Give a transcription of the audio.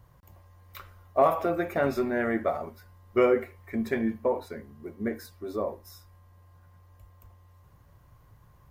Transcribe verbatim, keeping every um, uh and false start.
After the Canzoneri bout, Berg continued boxing with mixed results.